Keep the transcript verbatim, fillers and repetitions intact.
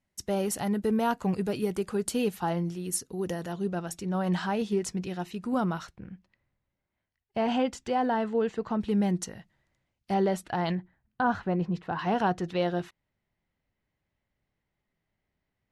Space eine Bemerkung über ihr Dekolleté fallen ließ oder darüber, was die neuen High Heels mit ihrer Figur machten. Er hält derlei wohl für Komplimente. Er lässt ein »Ach, wenn ich nicht verheiratet wäre«